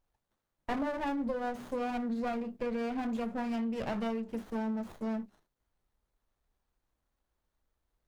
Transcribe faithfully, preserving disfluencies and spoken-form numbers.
Ama hem doğası hem güzellikleri hem Japonya'nın bir ada ülkesi olması.